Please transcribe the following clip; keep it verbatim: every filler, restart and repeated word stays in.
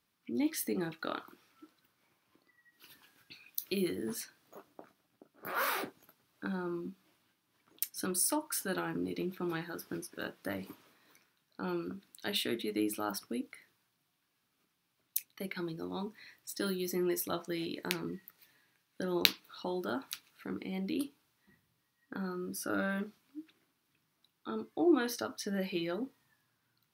Next thing I've got is um, some socks that I'm knitting for my husband's birthday. Um, I showed you these last week. They're coming along. Still using this lovely um, little holder from Andy. Um, so I'm almost up to the heel